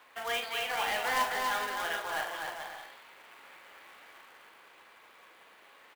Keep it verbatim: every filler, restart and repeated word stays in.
Wait, so you don't ever have to tell me what it was.